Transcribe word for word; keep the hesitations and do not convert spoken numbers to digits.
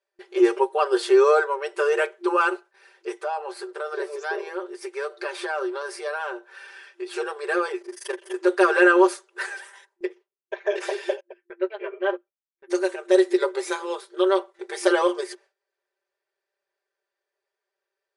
Y después cuando llegó el momento de ir a actuar, estábamos entrando al escenario y se quedó callado y no decía nada. Y yo lo miraba y te, te toca hablar a vos. Te toca cantar. Te toca cantar este, lo empezás vos. No, no, empezá la voz, me dice.